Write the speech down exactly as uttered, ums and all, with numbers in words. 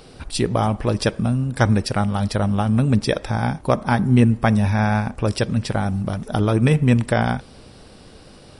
ជាបាល់ផ្លូវចិត្តហ្នឹងកាន់តែច្រើនឡើងច្រើនឡើងហ្នឹងបញ្ជាក់ថាគាត់អាចមានបញ្ហាផ្លូវចិត្តនឹងច្រើនបាទឥឡូវនេះមានការ